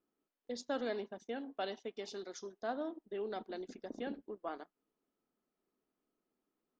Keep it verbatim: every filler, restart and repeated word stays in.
Esta organización parece que es el resultado de una planificación urbana.